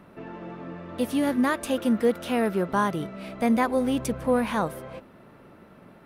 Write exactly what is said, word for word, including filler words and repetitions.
If you have not taken good care of your body, then that will lead to poor health.